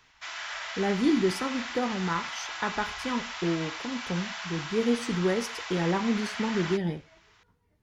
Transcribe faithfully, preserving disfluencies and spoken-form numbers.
La ville de Saint-Victor-en-Marche appartient au canton de Guéret-Sud-Ouest et à l'arrondissement de Guéret.